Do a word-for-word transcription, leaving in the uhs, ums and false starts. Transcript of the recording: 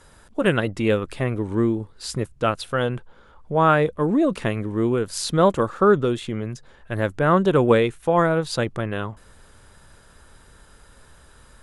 What an idea of a kangaroo, sniffed Dot's friend. Why, a real kangaroo would have smelt or heard those humans and have bounded away far out of sight by now.